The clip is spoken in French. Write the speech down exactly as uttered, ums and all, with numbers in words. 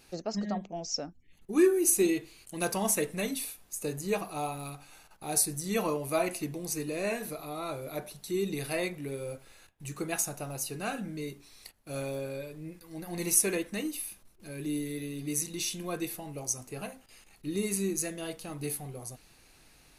Je sais pas ce que t'en penses. Oui, oui, c'est, on a tendance à être naïf, c'est-à-dire à, à se dire euh, on va être les bons élèves, à euh, appliquer les règles euh, du commerce international, mais euh, on, on est les seuls à être naïfs. Euh, les, les, les Chinois défendent leurs intérêts, les Américains défendent leurs intérêts.